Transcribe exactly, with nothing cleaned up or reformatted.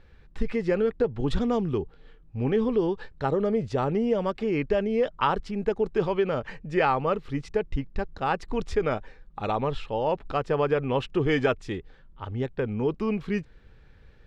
থেকে যেন একটা বোঝা নামলো। মনে হলো কারণ আমি জানি আমাকে এটা নিয়ে আর চিন্তা করতে হবে না যে আমার ফ্রিজটা ঠিকঠাক কাজ করছে না আর আমার সব কাঁচা বাজার নষ্ট হয়ে যাচ্ছে। আমি একটা নতুন ফ্রিজ